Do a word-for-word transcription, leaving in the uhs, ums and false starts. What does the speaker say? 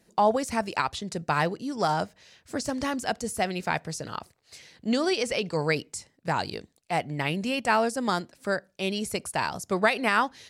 Always have the option to buy what you love for sometimes up to seventy-five percent off. Nuuly is a great value at ninety-eight dollars a month for any six styles. But right now,